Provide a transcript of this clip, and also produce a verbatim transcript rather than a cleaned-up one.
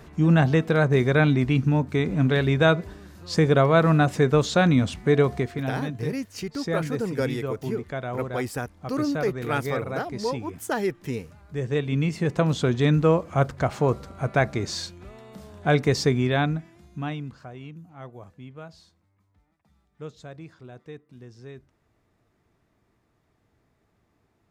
y unas letras de gran lirismo que en realidad se grabaron hace dos años, pero que finalmente se han decidido publicar ahora a pesar de la guerra que sigue. Desde el inicio estamos oyendo Atkafot, ataques, al que seguirán Maim Haim, aguas vivas, Lo Tzarich Latet Lezet